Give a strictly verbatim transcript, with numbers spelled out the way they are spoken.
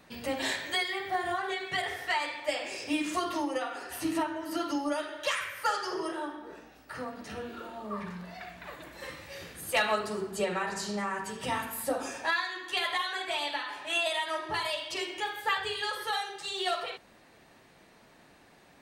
Delle parole perfette. Il futuro si fa muso duro, cazzo duro, contro il muro. Siamo tutti emarginati, cazzo. Anche Adamo ed Eva erano parecchio incazzati, lo so anch'io che...